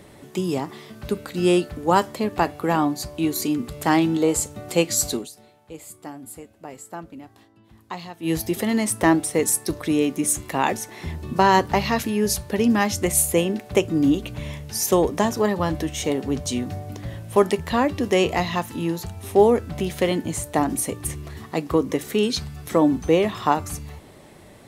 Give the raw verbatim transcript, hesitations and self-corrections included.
idea to create water backgrounds using timeless textures, stamp set by Stampin' Up. I have used different stamp sets to create these cards, but I have used pretty much the same technique, so that's what I want to share with you. For the card today, I have used four different stamp sets. I got the fish from Bear Hugs,